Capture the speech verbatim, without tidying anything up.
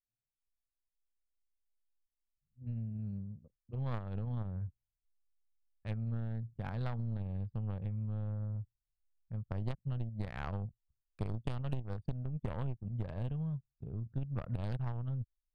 Ừm, đúng rồi, đúng rồi. Em ờ, chải lông nè, xong rồi em ờ, em phải dắt nó đi dạo, kiểu cho nó đi vệ sinh đúng chỗ thì cũng dễ đúng không? Kiểu cứ để để thôi nó